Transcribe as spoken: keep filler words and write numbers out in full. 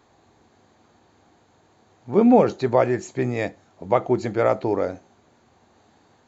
вы можете болеть в спине в боку температура